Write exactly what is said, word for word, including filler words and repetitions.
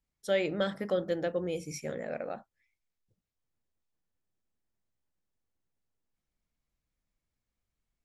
Soy más que contenta con mi decisión, la verdad.